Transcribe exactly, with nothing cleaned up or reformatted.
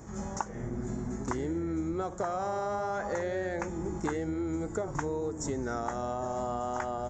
Kim maka eng kim ka hu china